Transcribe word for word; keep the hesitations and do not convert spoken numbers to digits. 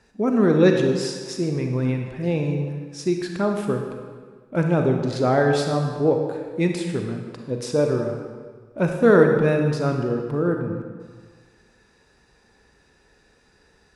One religious, seemingly in pain, seeks comfort. Another desires some book, instrument, et cetera. A third bends under a burden.